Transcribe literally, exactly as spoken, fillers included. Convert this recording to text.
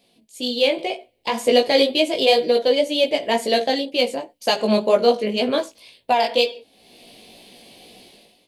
Siguiente, hacer la otra limpieza y el otro día siguiente hacer la otra limpieza, o sea, como por dos, tres días más, para que